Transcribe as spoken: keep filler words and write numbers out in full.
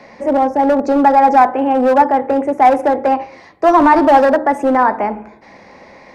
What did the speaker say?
जैसे बहुत सारे लोग जिम वगैरह जाते हैं, योगा करते हैं, एक्सरसाइज करते हैं, तो हमारी बहुत ज़्यादा पसीना आता है।